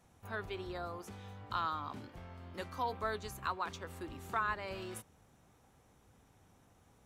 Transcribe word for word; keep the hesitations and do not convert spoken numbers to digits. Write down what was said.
her videos. Um, Nicole Burgess, I watch her Foodie Fridays.